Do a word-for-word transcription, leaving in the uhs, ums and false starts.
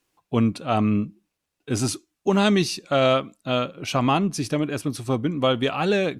Und ähm, es ist unheimlich äh, äh, charmant, sich damit erstmal zu verbinden, weil wir alle